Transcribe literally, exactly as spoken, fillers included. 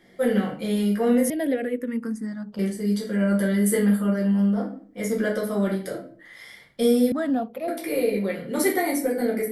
Bueno, eh, como mencionas, la verdad yo también considero que el ceviche peruano tal vez es el mejor del mundo, es mi plato favorito. Eh, bueno, creo que, bueno, no soy tan experta en lo que es